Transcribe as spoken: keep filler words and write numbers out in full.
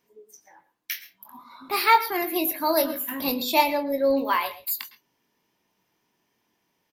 Perhaps one of his colleagues can shed a little light.